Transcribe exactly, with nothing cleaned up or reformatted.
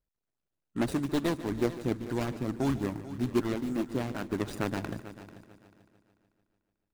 Ma subito dopo gli occhi abituati al buio videro la linea chiara dello stradale.